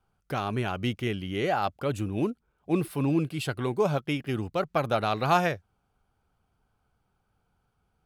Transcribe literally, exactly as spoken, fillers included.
कामयाबी के लिए आपका जुनून उन फ़नून की शक्लों को हकीकी रूह पर पर्दा डाल रहा है।